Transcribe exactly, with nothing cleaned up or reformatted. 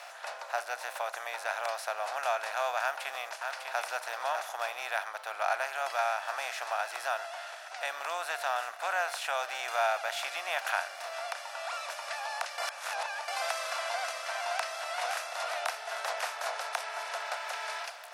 حضرت فاطمه زهرا سلام الله علیها و همچنین حضرت امام خمینی رحمت الله علیه را به همه شما عزیزان امروزتان پر از شادی و بشیرینی قند.